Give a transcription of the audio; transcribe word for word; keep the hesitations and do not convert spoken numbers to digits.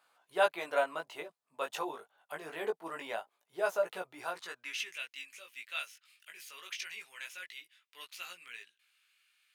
या केंद्रांमध्ये बछौर आणि रेड पूर्णिया यासारख्या बिहारच्या देशी जातींचा विकास आणि संरक्षणही होण्यासाठी प्रोत्साहन मिळेल.